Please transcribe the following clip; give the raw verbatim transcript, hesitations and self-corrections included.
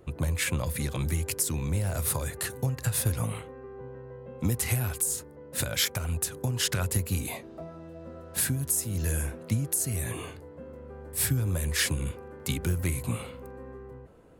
und Menschen auf ihrem Weg zu mehr Erfolg und Erfüllung. Mit Herz, Verstand und Strategie. Für Ziele, die zählen. Für Menschen, die bewegen.